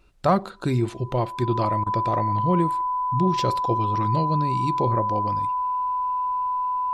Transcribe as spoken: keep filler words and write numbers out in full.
Так, Київ упав під ударами татаро-монголів, був частково зруйнований і пограбований.